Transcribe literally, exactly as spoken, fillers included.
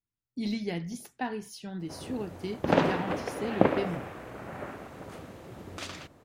Il y a disparition des sûretés qui garantissaient le paiement.